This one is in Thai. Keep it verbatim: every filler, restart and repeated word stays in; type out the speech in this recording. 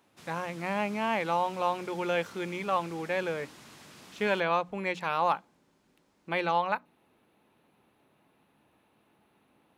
ได้ง่ายง่ายลองลองดูเลยคืนนี้ลองดูได้เลยเชื่อเลยว่าพรุ่งนี้เช้าอ่ะไม่ร้องละ